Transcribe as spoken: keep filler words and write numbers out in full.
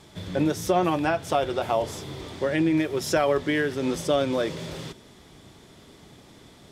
And the sun on that side of the house, we're ending it with sour beers and the sun like